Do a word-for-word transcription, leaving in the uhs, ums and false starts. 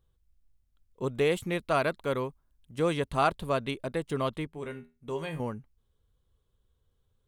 ਉਦੇਸ਼ ਨਿਰਧਾਰਤ ਕਰੋ ਜੋ ਯਥਾਰਥਵਾਦੀ ਅਤੇ ਚੁਣੌਤੀਪੂਰਨ ਦੋਵੇਂ ਹੋਣ।